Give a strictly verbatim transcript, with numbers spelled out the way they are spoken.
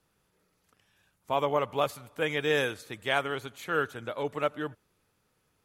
Father, what a blessed thing it is to gather as a church and to open up your